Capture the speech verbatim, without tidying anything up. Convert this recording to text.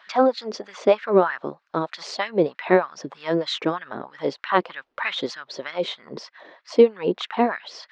Intelligence of the safe arrival, after so many perils of the young astronomer with his packet of precious observations, soon reached Paris,